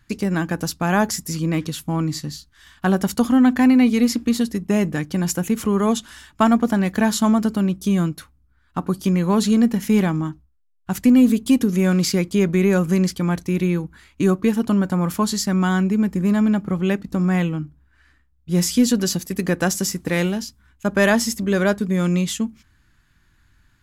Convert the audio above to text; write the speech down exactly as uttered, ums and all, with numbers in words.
και να κατασπαράξει τις γυναίκες φώνησες, αλλά ταυτόχρονα κάνει να γυρίσει πίσω στην τέντα και να σταθεί φρουρός πάνω από τα νεκρά σώματα των οικείων του. Από κυνηγός γίνεται θύραμα. Αυτή είναι η δική του διονυσιακή εμπειρία οδύνης και μαρτυρίου, η οποία θα τον μεταμορφώσει σε μάντι με τη δύναμη να προβλέπει το μέλλον. Διασχίζοντας αυτή την κατάσταση τρέλας, θα περάσει στην πλευρά του Διονύσου